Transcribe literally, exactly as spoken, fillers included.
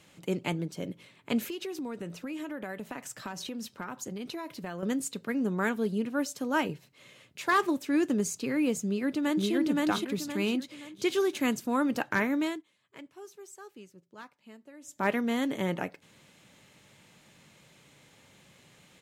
in Edmonton and features more than three hundred artifacts, costumes, props, and interactive elements to bring the Marvel Universe to life. Travel through the mysterious mirror dimension, mirror dimension Doctor Strange, dimension. digitally transform into Iron Man, and pose for selfies with Black Panther, Spider-Man, and... I-